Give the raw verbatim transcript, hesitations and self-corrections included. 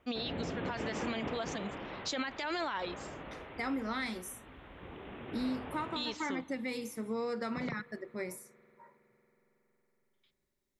amigos por causa dessas manipulações. Chama Tell Me Lies. Tell Me Lies? E qual plataforma que você vê isso? Eu vou dar uma olhada depois.